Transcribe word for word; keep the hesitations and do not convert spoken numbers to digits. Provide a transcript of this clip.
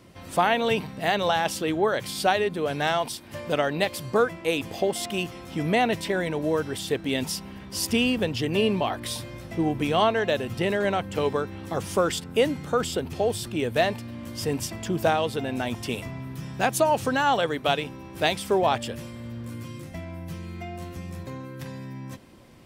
Finally and lastly, we're excited to announce that our next Bert A. Polsky Humanitarian Award recipients, Steve and Janine Marks, who will be honored at a dinner in October, our first in-person Polsky event since two thousand nineteen. That's all for now, everybody. Thanks for watching.